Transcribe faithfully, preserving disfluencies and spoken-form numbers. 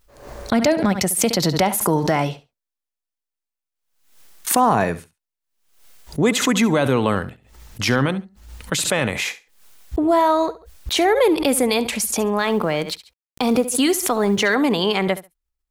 I don't like to sit at a desk all day. five. Which would you rather learn, German or Spanish? Well, German is an interesting language, and it's useful in Germany and a